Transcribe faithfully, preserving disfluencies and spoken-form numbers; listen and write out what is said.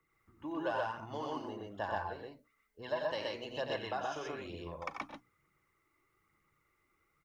pittura monumentale e la tecnica del bassorilievo.